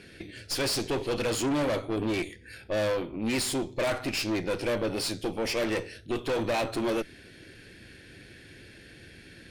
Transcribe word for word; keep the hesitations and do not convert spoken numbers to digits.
sve se to podrazumeva kod njih, nisu praktični da treba da se to pošalje do tog datuma.